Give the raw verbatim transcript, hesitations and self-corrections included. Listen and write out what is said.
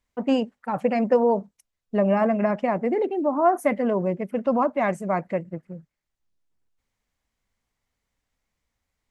बहुत ही काफी टाइम तो वो लंगड़ा लंगड़ा के आते थे, लेकिन बहुत सेटल हो गए थे, फिर तो बहुत प्यार से बात करते थे।